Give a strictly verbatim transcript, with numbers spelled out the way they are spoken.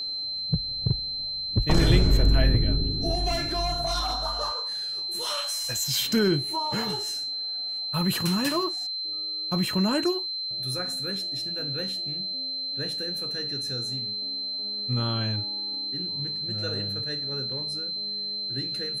Ich nehme den linken Verteidiger. Oh mein Gott, was? Es ist still. Was? Habe ich Ronaldo? Habe ich Ronaldo? Du sagst recht, ich nehme deinen rechten. Rechter Innenverteidiger C R sieben. Nein. In, mit, mittlerer Innenverteidiger war der Bronze. Linker Innenverteidiger.